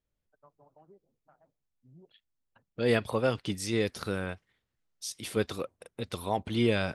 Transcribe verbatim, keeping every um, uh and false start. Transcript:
Ouais, il y a un proverbe qui dit être, euh, il faut être, être rempli à,